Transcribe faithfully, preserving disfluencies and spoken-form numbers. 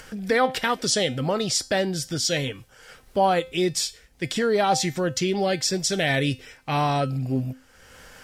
They all count the same. The money spends the same. But it's the curiosity for a team like Cincinnati. Um,